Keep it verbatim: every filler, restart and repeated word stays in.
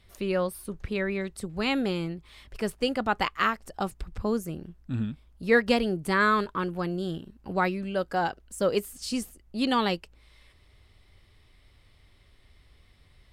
feel superior to women, because think about the act of proposing. Mm-hmm. You're getting down on one knee while you look up. So it's, she's, you know, like,